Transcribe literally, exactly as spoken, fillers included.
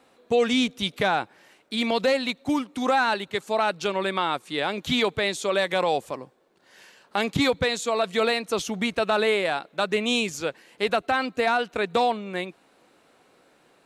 politica, i modelli culturali che foraggiano le mafie. Anch'io penso a Lea Garofalo. Anch'io penso alla violenza subita da Lea, da Denise e da tante altre donne